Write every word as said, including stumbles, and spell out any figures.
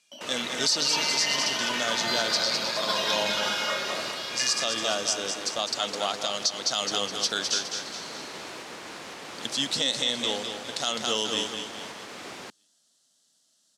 And this is this is to demonize you guys. Uh, well, this is to tell you guys that it's about time to lock down some accountability in the church. If you can't handle accountability